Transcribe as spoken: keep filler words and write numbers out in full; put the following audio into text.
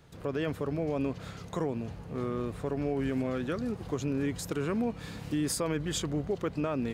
Продаємо формовану крону, формуємо ялинку, кожен рік стрижемо і найбільше був попит на них.